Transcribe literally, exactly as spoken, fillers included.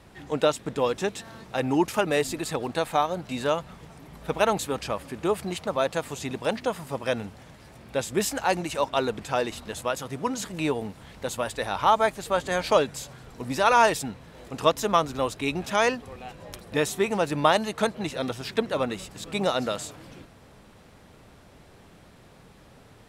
Und das bedeutet ein notfallmäßiges Herunterfahren dieser Verbrennungswirtschaft. Wir dürfen nicht mehr weiter fossile Brennstoffe verbrennen. Das wissen eigentlich auch alle Beteiligten. Das weiß auch die Bundesregierung. Das weiß der Herr Habeck, das weiß der Herr Scholz. Und wie sie alle heißen. Und trotzdem machen sie genau das Gegenteil. Deswegen, weil sie meinen, sie könnten nicht anders. Das stimmt aber nicht. Es ginge anders.